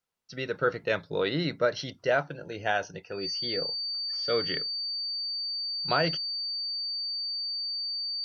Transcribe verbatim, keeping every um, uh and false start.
to be the perfect employee, but he definitely has an Achilles heel. Soju. My